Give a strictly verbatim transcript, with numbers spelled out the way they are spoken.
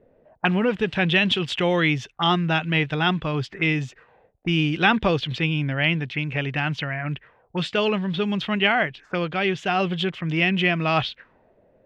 And one of the tangential stories on that Maeve the Lamppost is the lamppost from Singing in the Rain that Gene Kelly danced around was stolen from someone's front yard. So a guy who salvaged it from the M G M lot